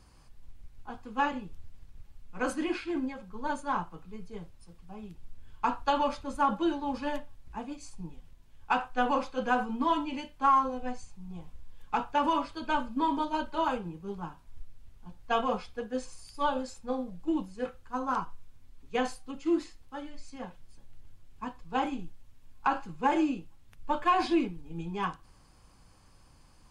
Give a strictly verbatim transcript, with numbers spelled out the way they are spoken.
Отвори, разреши мне в глаза поглядеться твои, от того, что забыла уже о весне, от того, что давно не летала во сне, от того, что давно молодой не была, от того, что бессовестно лгут зеркала. Я стучусь в твое сердце. Отвори, отвори, покажи мне меня.